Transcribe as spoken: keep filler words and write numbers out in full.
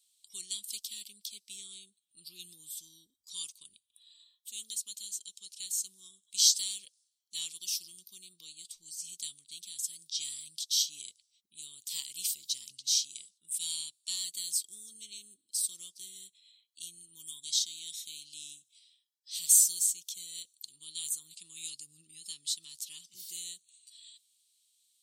کلا فکر کردیم که بیایم روی این موضوع کار کنیم. تو این قسمت از پادکست ما بیشتر در واقع شروع میکنیم با یه توضیحی در مورد اینکه اصلا جنگ چیه یا تعریف جنگ چیه و بعد از اون میریم سراغ این مناقشه خیلی حساسی که والا از زمانی که ما یادمون میاد همیشه مطرح بوده